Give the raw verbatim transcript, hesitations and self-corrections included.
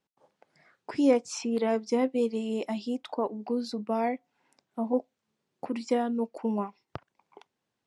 Kwiyakira byabereye ahitwa Ubwuzu Bar, aho kurya no kunywa.